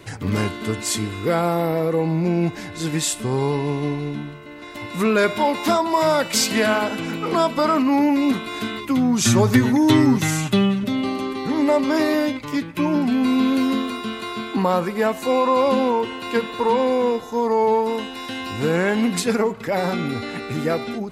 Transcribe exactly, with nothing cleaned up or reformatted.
Με το τσιγάρο μου σβηστό βλέπω τα αμάξια να περνούν, τους οδηγούς να με κοιτούν. Μα διαφορώ και προχωρώ, δεν ξέρω καν για που